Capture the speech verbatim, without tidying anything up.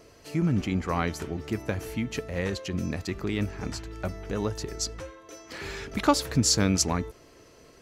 human gene drives that will give their future heirs genetically enhanced abilities. Because of concerns like